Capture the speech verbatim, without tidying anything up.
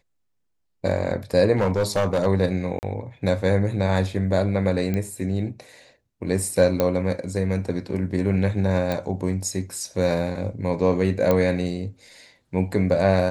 آه، بيتهيألي موضوع صعب أوي، لأنه احنا فاهم احنا عايشين بقالنا ملايين السنين، ولسه العلماء زي ما انت بتقول بيقولوا ان احنا صفر فاصلة ستة، فموضوع بعيد أوي يعني. ممكن بقى